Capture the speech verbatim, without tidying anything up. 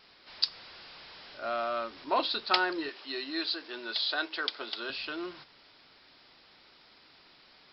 Uh, most of the time you, you use it in the center position.